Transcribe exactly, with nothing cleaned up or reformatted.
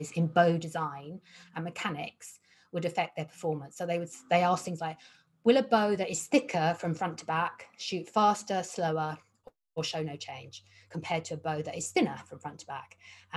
in bow design and mechanics would affect their performance. So they would they ask things like, will a bow that is thicker from front to back shoot faster, slower, or show no change compared to a bow that is thinner from front to back?